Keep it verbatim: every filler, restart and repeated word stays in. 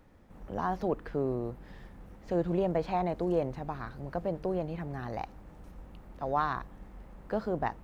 ล่าสุดคือซื้อทุเรียนไปแช่ในตู้เย็นใช่ป่ะมันก็เป็นตู้เย็นที่ทำงานแหละแต่ว่าก็คือแบบ